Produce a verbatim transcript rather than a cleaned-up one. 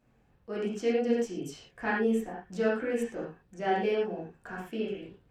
Odiechieng jotich, kanisa, jokristo, jalemo, kafiri